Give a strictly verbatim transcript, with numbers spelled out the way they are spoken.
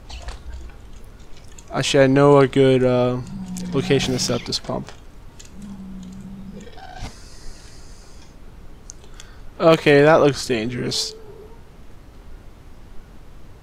Actually, I know a good uh, location to set up this pump. Okay, that looks dangerous.